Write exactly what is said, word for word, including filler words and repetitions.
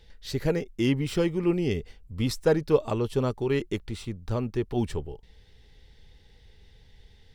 সেখানে এ বিষয়গুলো নিয়ে বিস্তারিত আলোচনা করে একটি সিদ্ধান্তে পৌঁছবো